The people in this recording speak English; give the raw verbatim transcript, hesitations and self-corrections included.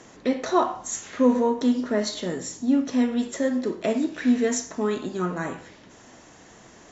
a thoughts provoking questions you can return to any previous point in your life